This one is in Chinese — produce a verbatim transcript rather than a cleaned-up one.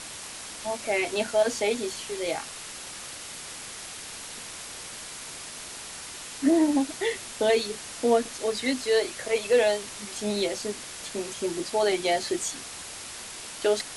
OK，你和谁一起去的呀？可以，我我其实觉得可以一个人旅行也是挺挺不错的一件事情。就是。